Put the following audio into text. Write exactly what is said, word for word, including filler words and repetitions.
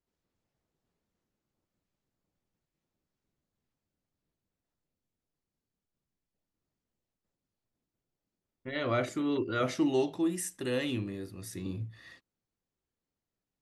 É, eu acho, eu acho louco e estranho mesmo, assim.